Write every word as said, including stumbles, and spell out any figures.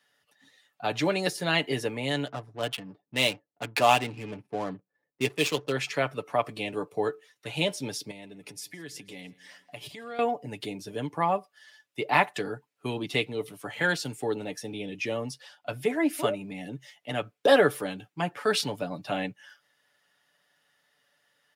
Uh, joining us tonight is a man of legend, nay, a god in human form, the official thirst trap of the Propaganda Report, the handsomest man in the conspiracy game, a hero in the games of improv, the actor who will be taking over for Harrison Ford in the next Indiana Jones, a very funny man, and a better friend, my personal Valentine,